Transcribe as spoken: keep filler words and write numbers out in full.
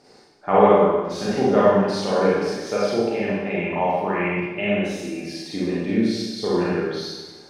However, the central government started a successful campaign offering amnesties to induce surrenders.